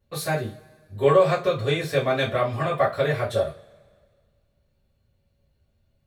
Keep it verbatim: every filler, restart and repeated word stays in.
ସାରି ଗୋଡ଼ ହାତ ଧୋଇ ସେମାନେ ବ୍ରାହ୍ମଣ ପାଖରେ ହାଜର।